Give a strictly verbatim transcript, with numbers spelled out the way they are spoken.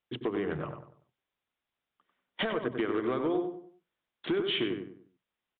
из повременного. Have – это первый глагол. Следующий